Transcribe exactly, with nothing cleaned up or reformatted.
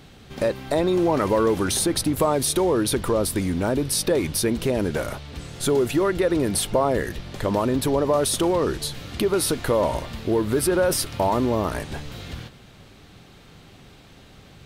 at any one of our over sixty-five stores across the United States and Canada. So if you're getting inspired, come on into one of our stores, give us a call, or visit us online.